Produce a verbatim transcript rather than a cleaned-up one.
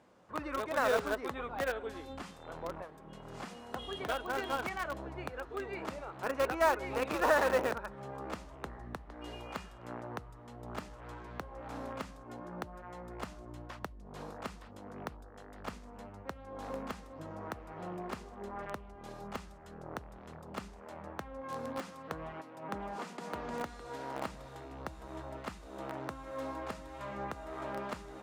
रकुल जी रुकिए ना, रकुल जी रुकिए ना, रकुल जी बहुत टाइम। रकुल जी रकुल जी रुकिए ना, रकुल जी रकुल जी अरे जगी यार जगी ना अरे